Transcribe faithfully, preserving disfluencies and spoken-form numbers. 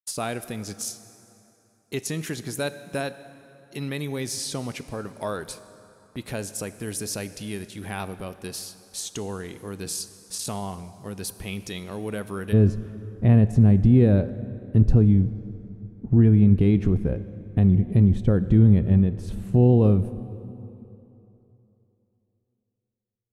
side of things, it's it's interesting because that that in many ways is so much a part of art, because it's like there's this idea that you have about this story or this song or this painting or whatever it is, and it's an idea until you really engage with it and you and you start doing it, and it's full of